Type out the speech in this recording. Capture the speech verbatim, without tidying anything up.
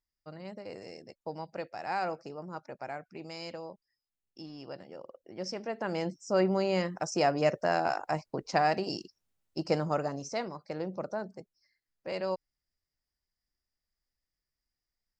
de, de- de cómo preparar o qué íbamos a preparar primero. Y bueno, yo, yo siempre también soy muy eh, así abierta a escuchar y, y que nos organicemos, que es lo importante. Pero